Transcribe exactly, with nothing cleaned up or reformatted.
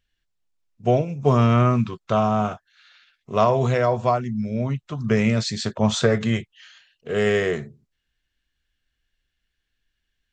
bombando, tá? Lá o real vale muito bem, assim, você consegue é,